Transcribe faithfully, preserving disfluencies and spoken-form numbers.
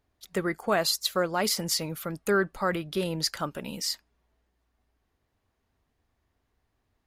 the requests for licensing from third-party games companies.